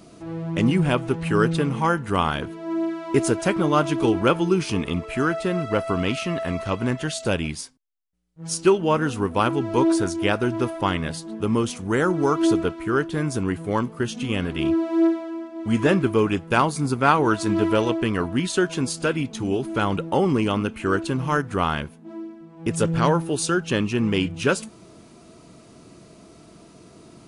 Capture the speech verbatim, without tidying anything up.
And you have the Puritan hard drive. It's a technological revolution in Puritan, Reformation, and Covenanter studies. Stillwater's Revival Books has gathered the finest, the most rare works of the Puritans and Reformed Christianity. We then devoted thousands of hours in developing a research and study tool found only on the Puritan hard drive. It's a powerful search engine made just